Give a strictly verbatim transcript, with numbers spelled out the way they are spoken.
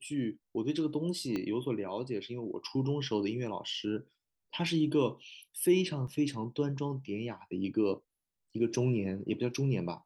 剧，我对这个东西有所了解，是因为我初中时候的音乐老师，他是一个非常非常端庄典雅的一个一个中年，也不叫中年吧，